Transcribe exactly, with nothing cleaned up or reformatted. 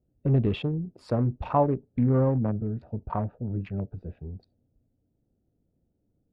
In addition, some Politburo members hold powerful regional positions.